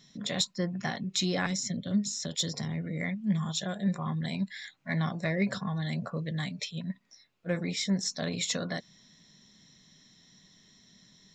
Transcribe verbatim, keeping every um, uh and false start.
suggested that G I symptoms such as diarrhea, nausea, and vomiting are not very common in COVID nineteen, but a recent study showed that